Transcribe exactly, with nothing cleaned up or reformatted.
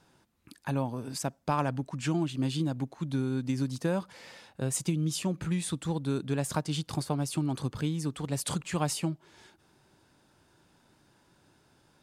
Alors, ça parle à beaucoup de gens, j'imagine, à beaucoup de, des auditeurs. Euh, c'était une mission plus autour de, de la stratégie de transformation de l'entreprise, autour de la structuration.